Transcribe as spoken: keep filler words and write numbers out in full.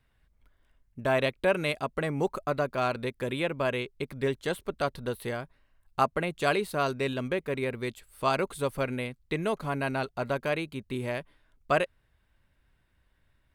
director ਨੇ ਆਪਣੇ ਮੁੱਖ ਅਦਾਕਾਰ ਦੇ ਕਰੀਅਰ ਬਾਰੇ ਇੱਕ ਦਿਲਚਸਪ ਤੱਥ ਦੱਸਿਆ, ਆਪਣੇ ਚਾਲ੍ਹੀ ਸਾਲ ਦੇ ਲੰਬੇ ਕਰੀਅਰ ਵਿੱਚ ਫਾਰੁਖ ਜਫਰ ਨੇ ਤਿੰਨੋਂ ਖਾਨਾਂ ਨਾਲ ਅਦਾਕਾਰੀ ਕੀਤੀ ਹੈ, ਪਰ